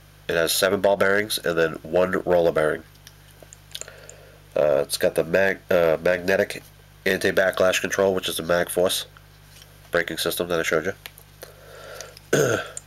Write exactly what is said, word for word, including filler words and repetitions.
It has seven ball bearings and then one roller bearing. Uh, it's got the mag uh, magnetic anti-backlash control, which is the MagForce braking system that I showed you.